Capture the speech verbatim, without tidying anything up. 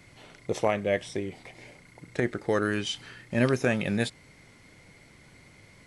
the flying decks, the tape recorders, and everything in this